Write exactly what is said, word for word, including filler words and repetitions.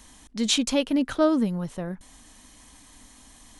Did she take any clothing with her?